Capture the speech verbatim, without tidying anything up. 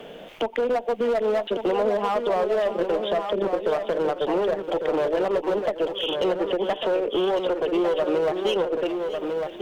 Porque la cotidianidad que no hemos dejado todavía de pensar qué es lo que se va a hacer en la comida, porque mi abuela me cuenta que en los sesenta fue hubo otro periodo también así, otro periodo también así.